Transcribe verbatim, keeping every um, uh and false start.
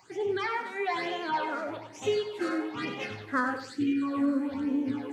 Doesn't matter at all. See through how to